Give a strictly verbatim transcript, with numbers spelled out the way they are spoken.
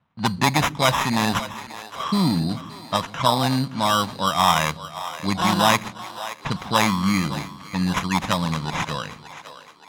The biggest question is, who of Cullen, Marv, or I would you like to play you in this retelling of the story?